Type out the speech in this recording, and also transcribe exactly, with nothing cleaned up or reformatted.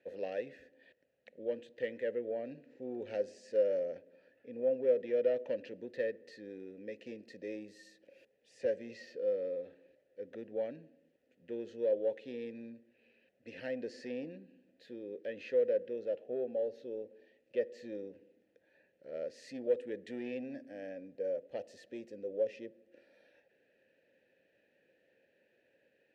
of life. We want to thank everyone who has, uh, in one way or the other, contributed to making today's service uh, a good one. Those who are working behind the scene to ensure that those at home also get to uh, see what we're doing and uh, participate in the worship.